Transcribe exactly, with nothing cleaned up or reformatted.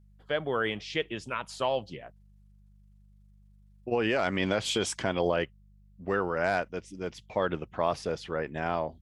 February and shit is not solved yet. Well, yeah, I mean, that's just kind of like where we're at. That's that's part of the process right now.